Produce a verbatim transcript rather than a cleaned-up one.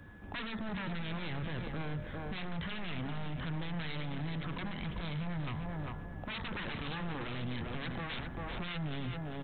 ก็ไม่พูดอะไรเนี่ยแบบเอองานท่าไหนเราทำได้ไหมอะไรเงี้ยเนี่ยเขาก็ไม่ไอ้ใจให้มันหรอกว่าเขาอาจจะว่างอยู่อะไรเงี้ยแต่ว่ากูว่างนี้